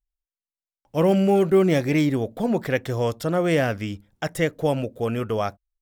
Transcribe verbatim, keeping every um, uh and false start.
Oro mũndũ nĩagĩrĩirwo kwamũkĩra kĩhooto na wĩyathi atekwamũkwo nĩ ũndũ wa